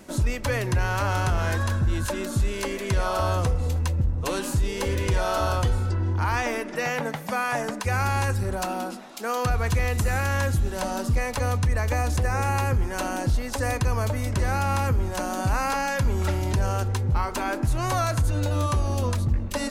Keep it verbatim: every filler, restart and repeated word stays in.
Sleep at night, this is serious, oh serious. I identify as guys with us. No, I can't dance with us. Can't compete, I got stamina. She said, come and be Jamina. I mean, uh, I got too much to lose.